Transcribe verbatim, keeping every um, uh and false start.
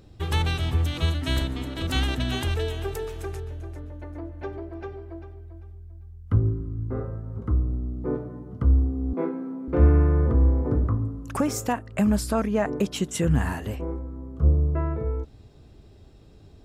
Questa è una storia eccezionale.